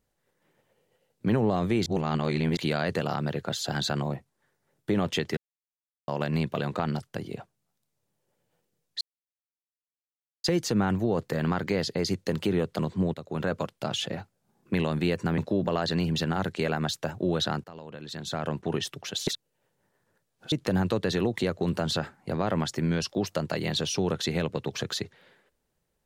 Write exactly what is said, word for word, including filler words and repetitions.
Minulla on viisi ulaanoilimiskia Etelä-Amerikassa, hän sanoi. Pinochetilla ole niin paljon kannattajia. Seitsemään vuoteen Marquez ei sitten kirjoittanut muuta kuin reportaaseja, milloin Vietnamin kuubalaisen ihmisen arkielämästä U S A:n taloudellisen saaron puristuksessa. Sitten hän totesi lukijakuntansa ja varmasti myös kustantajiensa suureksi helpotukseksi,